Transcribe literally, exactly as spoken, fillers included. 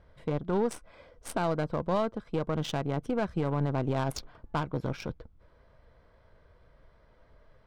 فردوس، سعادت آباد، خیابان شریعتی و خیابان ولیعصر برگزار شد.